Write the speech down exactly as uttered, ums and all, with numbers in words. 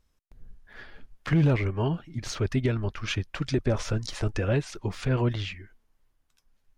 Plus largement, il souhaite également toucher toutes les personnes qui s'intéressent aux faits religieux.